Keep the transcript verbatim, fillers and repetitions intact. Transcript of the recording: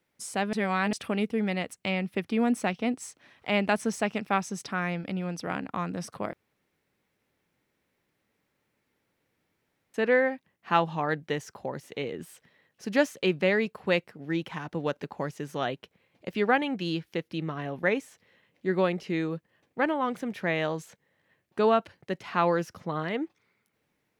seven hours, twenty-three minutes, and fifty-one seconds. And that's the second fastest time anyone's run on this course. Consider how hard this course is. So just a very quick recap of what the course is like. If you're running the fifty mile race, you're going to run along some trails, go up the Towers climb,